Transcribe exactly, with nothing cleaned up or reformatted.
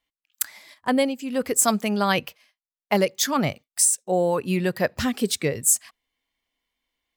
And then if you look at something like electronics or you look at packaged goods,